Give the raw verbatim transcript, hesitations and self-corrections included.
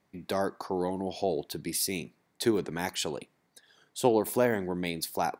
dark coronal hole to be seen, two of them actually. Solar flaring remains flat